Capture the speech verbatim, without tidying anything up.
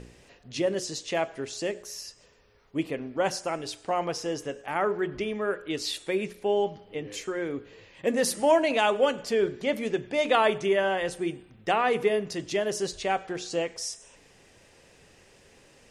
Genesis chapter six. We can rest on his promises that our Redeemer is faithful and true. And this morning I want to give you the big idea as we dive into Genesis chapter six.